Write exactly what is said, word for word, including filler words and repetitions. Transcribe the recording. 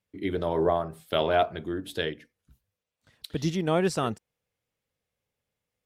even though Iran fell out in the group stage. But did you notice, Ant,